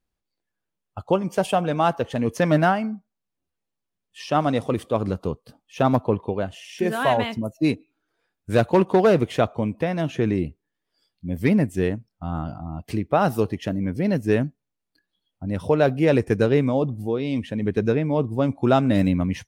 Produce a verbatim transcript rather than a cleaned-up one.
הכל נמצא שם למטה, כשאני יוצא מעיניים, שם אני יכול לפתוח דלתות, שם הכל קורה, השפע עוצמתי, והכל קורה, וכשהקונטיינר שלי מבין את זה, הקליפה הזאת, כשאני מבין את זה, אני יכול להגיע לתדרים מאוד גבוהים, כשאני בתדרים מאוד גבוהים, כולם נהנים, המשפחה